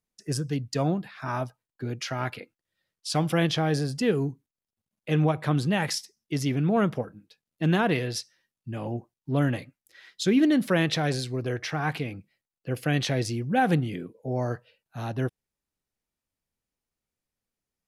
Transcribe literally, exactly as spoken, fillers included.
is that they don't have good tracking. Some franchises do. And what comes next is even more important. And that is no learning. So even in franchises where they're tracking their franchisee revenue or uh, their